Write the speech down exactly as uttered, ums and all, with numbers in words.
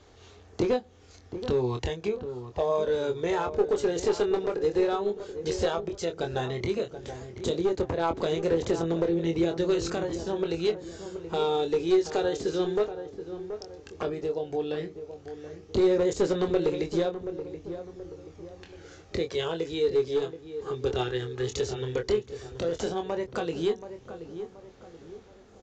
ठीक है, तो थैंक यू। और मैं आपको कुछ रजिस्ट्रेशन नंबर दे दे रहा हूँ जिससे आप भी चेक करना है, ठीक है। चलिए, तो फिर आप कहेंगे रजिस्ट्रेशन नंबर भी नहीं दिया। देखो इसका रजिस्ट्रेशन नंबर लिखिए, हाँ लिखिए इसका रजिस्ट्रेशन नंबर। अभी देखो हम बोल रहे हैं, ठीक है, रजिस्ट्रेशन नंबर लिख लीजिए आप, ठीक है। यहाँ लिखिए, देखिए हम बता रहे हैं हम रजिस्ट्रेशन नंबर, ठीक। तो रजिस्ट्रेशन नंबर एक का लिखिए,